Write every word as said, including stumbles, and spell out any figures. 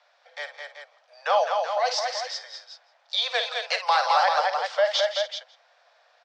And, and, and no, Christ is, even in my life of perfection,